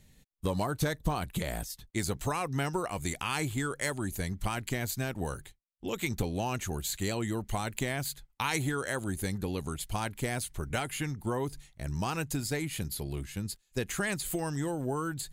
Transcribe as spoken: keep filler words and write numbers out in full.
The Martech Podcast is a proud member of the I Hear Everything Podcast Network. Looking to launch or scale your podcast? I Hear Everything delivers podcast production, growth, and monetization solutions that transform your words